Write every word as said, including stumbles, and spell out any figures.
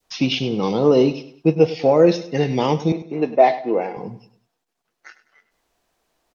fishing on a lake with a forest and a mountain in the background.